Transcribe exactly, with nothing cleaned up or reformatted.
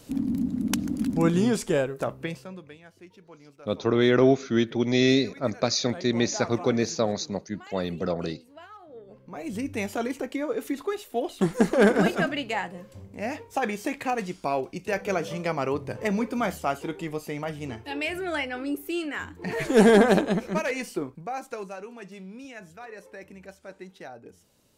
Bolinhos quero. Tá pensando bem, aceite bolinhos da... Notre héros fut étonné, impatienté, mais sa reconnaissance n'en fut point ébranlée. Mas item, essa lista aqui eu, eu fiz com esforço. Muito obrigada. É, sabe, ser cara de pau e ter aquela ginga marota é muito mais fácil do que você imagina. É mesmo, Lennon? Me ensina. Para isso, basta usar uma de minhas várias técnicas patenteadas.